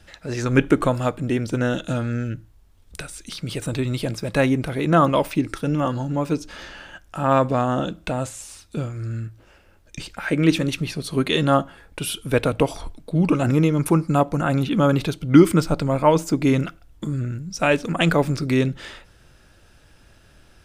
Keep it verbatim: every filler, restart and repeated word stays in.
was ich so mitbekommen habe in dem Sinne, ähm, dass ich mich jetzt natürlich nicht ans Wetter jeden Tag erinnere und auch viel drin war im Homeoffice, aber dass ähm, ich eigentlich, wenn ich mich so zurückerinnere, das Wetter doch gut und angenehm empfunden habe und eigentlich immer, wenn ich das Bedürfnis hatte, mal rauszugehen, ähm, sei es um einkaufen zu gehen,